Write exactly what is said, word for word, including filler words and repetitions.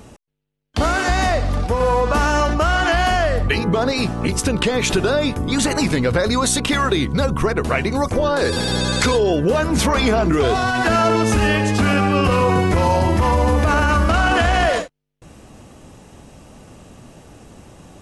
Need money? Instant cash today? Use anything of value as security. No credit rating required. Call one three hundred. one six six zero zero. Call Mobile Money.